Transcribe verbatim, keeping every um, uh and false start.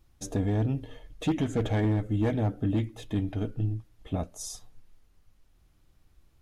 werden. Titelverteidiger Vienna belegt den dritten Platz.